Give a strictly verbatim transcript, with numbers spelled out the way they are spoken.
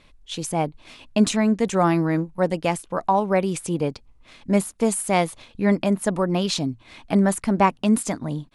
she said, entering the drawing room where the guests were already seated. "Miss Fisk says you're in insubordination and must come back instantly.